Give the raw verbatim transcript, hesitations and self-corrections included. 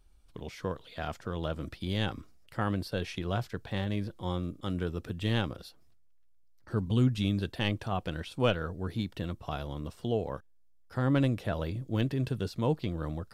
a little shortly after eleven p m Carmen says she left her panties on under the pajamas. Her blue jeans, a tank top, and her sweater were heaped in a pile on the floor. Carmen and Kelly went into the smoking room where